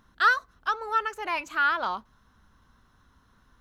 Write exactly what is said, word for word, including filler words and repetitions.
เอ้าเอามึงว่านักแสดงช้าเหรอ